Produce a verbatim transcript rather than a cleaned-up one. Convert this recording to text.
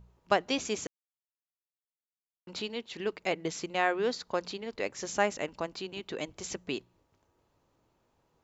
But this is continue to look at the scenarios, continue to exercise, and continue to anticipate.